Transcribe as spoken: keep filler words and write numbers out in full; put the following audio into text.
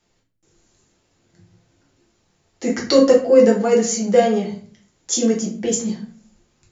ты кто такой давай до свидания тимати песня